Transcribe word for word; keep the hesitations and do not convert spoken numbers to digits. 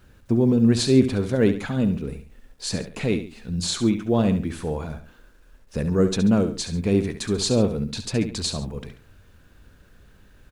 The woman received her very kindly, set cake and sweet wine before her, then wrote a note and gave it to a servant to take to somebody.